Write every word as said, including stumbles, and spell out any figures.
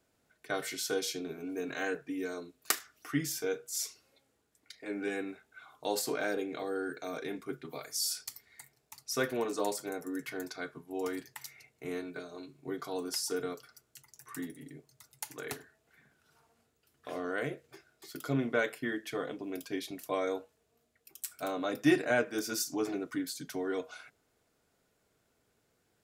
capture session, and then add the um, presets, and then also adding our uh, input device. Second one is also going to have a return type of void, and um, we're going to call this setup preview layer. Alright, so coming back here to our implementation file, um, I did add this, this wasn't in the previous tutorial.